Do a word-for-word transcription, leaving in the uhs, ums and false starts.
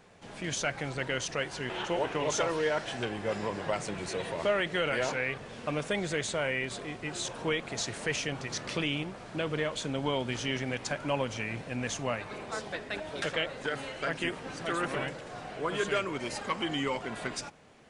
A few seconds, they go straight through. What, what, what kind of reaction have you gotten from the passengers so far? Very good, actually. Yeah? And the things they say is it, it's quick, it's efficient, it's clean. Nobody else in the world is using the technology in this way. Perfect, thank you. Okay, Jeff, thank, thank you. you. It's terrific. When you're done with this, come to New York and fix it.